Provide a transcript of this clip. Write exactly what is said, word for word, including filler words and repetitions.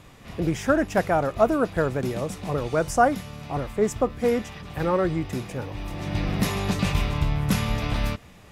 And be sure to check out our other repair videos on our website, on our Facebook page, and on our YouTube channel.